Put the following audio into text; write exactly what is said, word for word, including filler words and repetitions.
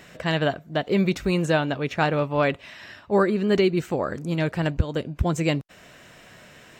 kind of that, that in-between zone that we try to avoid, or even the day before, you know, kind of build it once again.